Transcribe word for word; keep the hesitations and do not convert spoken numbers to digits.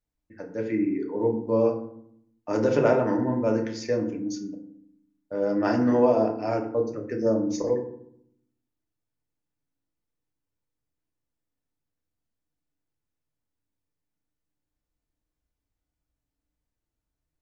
هدافي اوروبا، هداف العالم عموما بعد كريستيانو في الموسم ده. آه، مع ان هو قعد فتره كده مصاب.